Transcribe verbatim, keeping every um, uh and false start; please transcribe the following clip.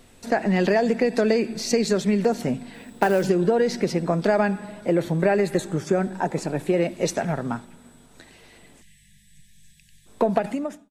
En el Real Decreto Ley seis barra dos mil doce para los deudores que se encontraban en los umbrales de exclusión a que se refiere esta norma. Compartimos